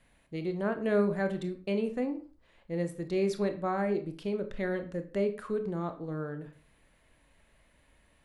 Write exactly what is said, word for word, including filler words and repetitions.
They did not know how to do anything, and as the days went by, it became apparent that they could not learn.